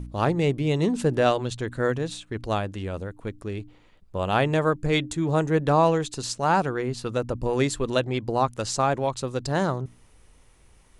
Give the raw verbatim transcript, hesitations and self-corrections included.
"I may be an infidel, Mister Curtis," replied the other quickly, "but I never paid two hundred dollars to Slattery so that the police would let me block the sidewalks of the town."